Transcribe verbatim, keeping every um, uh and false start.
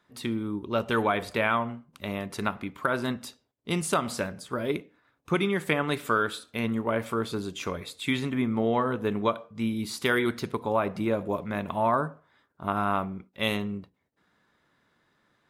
to let their wives down and to not be present in some sense, right? Putting your family first and your wife first is a choice. Choosing to be more than what the stereotypical idea of what men are. Um, and